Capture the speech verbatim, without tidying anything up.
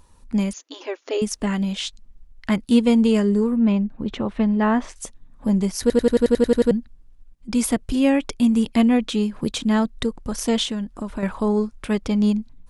softness in her face vanished, and even the allurement which often lasts when the sweet disappeared in the energy which now took possession of her whole, threatening